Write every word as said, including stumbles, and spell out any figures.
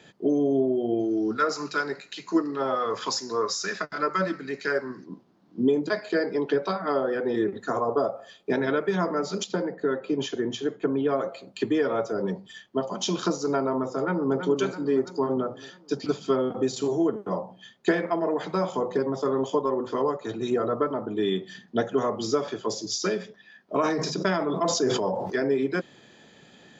ولازم ثاني كي يكون فصل الصيف على بالي باللي كان من ذاك كان انقطاع يعني الكهرباء، يعني على بها ما لازمش ثاني كي نشري نشري بكميه كبيره ثاني، ما نقعدش نخزن انا مثلا منتوجات اللي تكون تتلف بسهوله. كاين امر واحد اخر، كاين مثلا الخضر والفواكه اللي هي على بالنا باللي ناكلوها بزاف في فصل الصيف راهي تتباع على الارصفه، يعني اذا